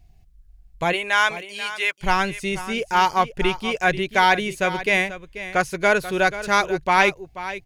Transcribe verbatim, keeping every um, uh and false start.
परिणाम ई जे फ्रांसीसी आ अफ्रीकी अधिकारीसभकेँ कसगर सुरक्षा उपाय